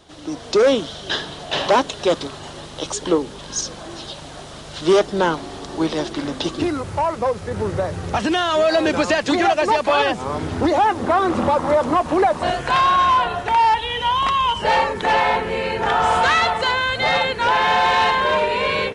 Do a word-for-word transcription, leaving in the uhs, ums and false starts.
The day that kettle explodes, Vietnam will have been a picnic. Kill all those people there. We have, no we have guns, but we have no bullets.